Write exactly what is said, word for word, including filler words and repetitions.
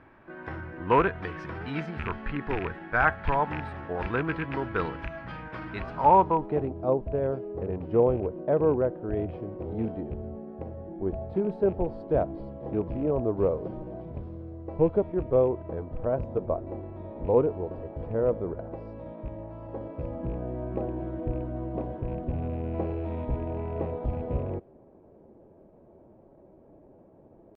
Load It makes it easy for people with back problems or limited mobility. It's all about getting out there and enjoying whatever recreation you do. With two simple steps, you'll be on the road. Hook up your boat and press the button. Load It will take care of the rest.